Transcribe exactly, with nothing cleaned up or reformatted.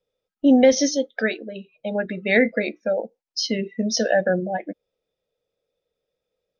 He misses it greatly and would be very grateful to whomsoever might return.